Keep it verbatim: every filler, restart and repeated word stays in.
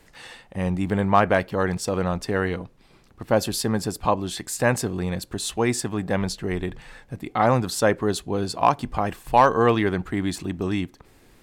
and even in my backyard in southern Ontario. Professor Simmons has published extensively and has persuasively demonstrated that the island of Cyprus was occupied far earlier than previously believed.